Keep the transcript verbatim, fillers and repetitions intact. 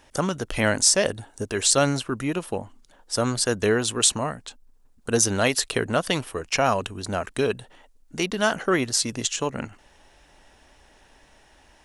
Some of the parents said that their sons were beautiful. Some said theirs were smart. But as the knights cared nothing for a child who was not good, they did not hurry to see these children.